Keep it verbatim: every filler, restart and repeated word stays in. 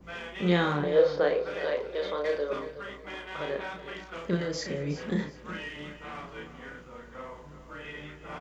Yeah, just like like just wanted to call that. It was scary.